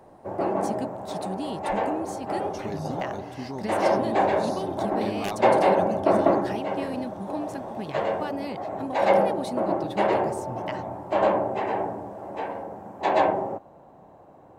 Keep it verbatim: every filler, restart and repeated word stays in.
지급 기준이 조금씩은 다릅니다. 그래서 저는 이번 기회에 청취자 여러분께서 가입되어 있는 보험 상품의 약관을 한번 확인해 보시는 것도 좋을 것 같습니다.